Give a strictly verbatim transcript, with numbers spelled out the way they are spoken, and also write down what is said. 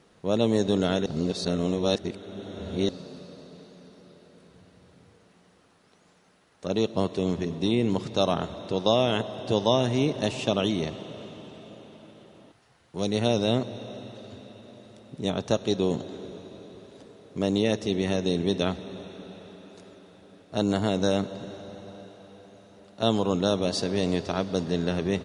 ولم يدل عليه أن يسأل ونباتي طريقة في الدين مخترعة تضاهي الشرعية، ولهذا يعتقد من يأتي بهذه البدعة أن هذا أمر لا بأس به أن يتعبد لله به،